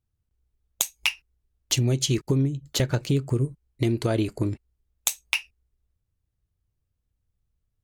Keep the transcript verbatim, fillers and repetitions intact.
Kimwe ky'ikumi ky'akakiikuru n'emitwaro ikumi.